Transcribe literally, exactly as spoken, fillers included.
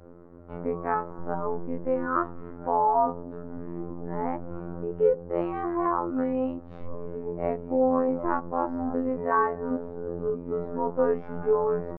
aplicação que tenha foto, né? E que tenha realmente é, com a possibilidade dos, dos motores de ônibus